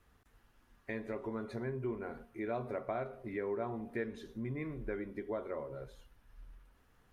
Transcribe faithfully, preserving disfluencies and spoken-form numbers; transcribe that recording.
Entre el començament d'una i l'altra part hi haurà un temps mínim de vint-i-quatre hores.